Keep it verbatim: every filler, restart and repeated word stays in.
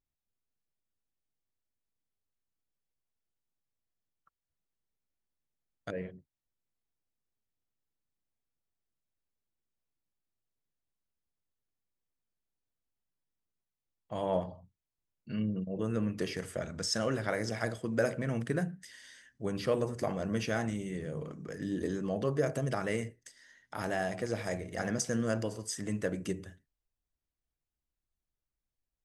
ايوه. اه. أمم، الموضوع ده منتشر فعلا، بس انا اقول لك على كذا حاجه خد بالك منهم كده، وان شاء الله تطلع مقرمشه يعني. ال- الموضوع بيعتمد على ايه؟ على كذا حاجه، يعني مثلا نوع البطاطس اللي انت بتجيبها.